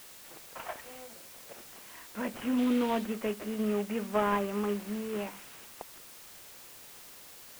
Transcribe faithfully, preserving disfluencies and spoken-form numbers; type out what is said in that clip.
Почему ноги такие неубиваемые?